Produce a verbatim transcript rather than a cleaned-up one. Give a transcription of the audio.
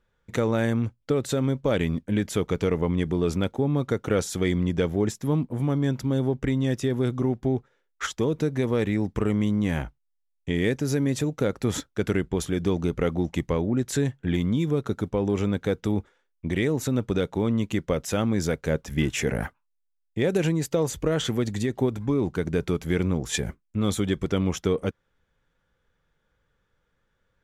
Николаем тот самый парень, лицо которого мне было знакомо как раз своим недовольством в момент моего принятия в их группу, что-то говорил про меня. И это заметил кактус, который после долгой прогулки по улице, лениво, как и положено коту, грелся на подоконнике под самый закат вечера. Я даже не стал спрашивать, где кот был, когда тот вернулся. Но судя по тому, что...